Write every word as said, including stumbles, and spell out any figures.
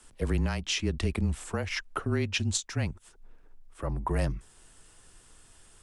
Every night she had taken fresh courage and strength from Grimm.